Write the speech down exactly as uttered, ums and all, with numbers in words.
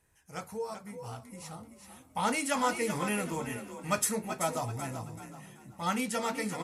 रखो आपकी बात की शान, पानी जमा कहीं होने न दोगे, मच्छरों को पैदा होने न दो, पानी जमा कहीं